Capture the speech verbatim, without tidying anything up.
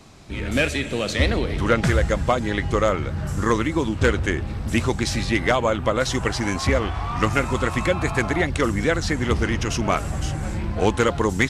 Durante la campaña electoral, Rodrigo Duterte dijo que si llegaba al Palacio Presidencial, los narcotraficantes tendrían que olvidarse de los derechos humanos. Otra promesa